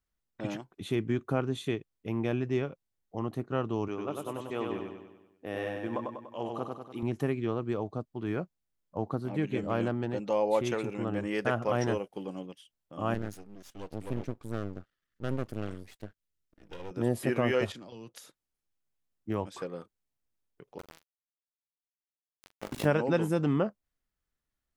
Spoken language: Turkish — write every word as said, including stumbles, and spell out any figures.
Küçük He. şey büyük kardeşi engelli diye onu tekrar doğuruyorlar. Sonra şey oluyor. Ee, bir ma- avukat İngiltere gidiyorlar. Bir avukat buluyor. Avukatı Ha, diyor ki biliyorum biliyorum. ailem beni Ben dava şey için açabilirim. Beni kullanıyor. yedek Ha parça aynen. olarak kullanıyorlar. Tamam. Aynen. O film çok güzeldi. Ben de hatırlamıyorum işte. İdare Neyse Bir rüya kanka. için ağıt Yok. mesela. Yok. o- Ne İşaretler oldu? izledin mi?